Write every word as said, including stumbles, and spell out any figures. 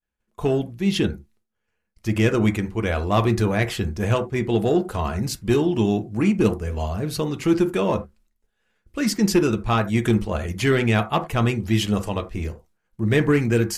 called Vision. Together we can put our love into action to help people of all kinds build or rebuild their lives on the truth of God. Please consider the part you can play during our upcoming Vision-a-thon appeal, remembering that it's